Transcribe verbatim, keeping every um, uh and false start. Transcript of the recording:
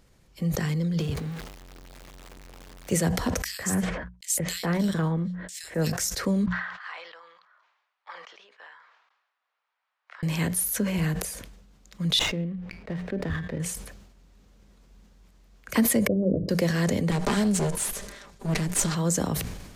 in deinem Leben. Dieser Podcast ist dein Raum für Wachstum, Heilung und Liebe. Von Herz zu Herz. Und schön, dass du da bist. Ganz egal, ob du gerade in der Bahn sitzt oder zu Hause auf